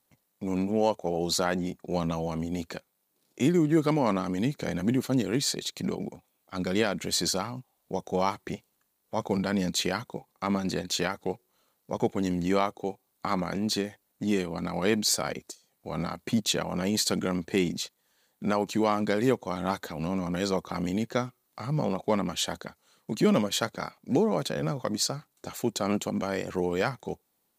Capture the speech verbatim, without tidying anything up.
nunua kwa wauzaji wanaoaminika. Ili ujue kama wanaaminika, inabidi ufanye research kidogo. Angalia address zao, wako wapi, wako ndani ya nchi yako ama nje ya nchi yako, wako kwenye mji wako ama nje. Je, wana website, wana picha, wana Instagram page. Na ukiwaangalia kwa haraka unaona wanaweza wakaaminika ama unakuwa na mashaka. Ukiona mashaka, bora waachane nao kabisa. Tafuta mtu ambaye roho yako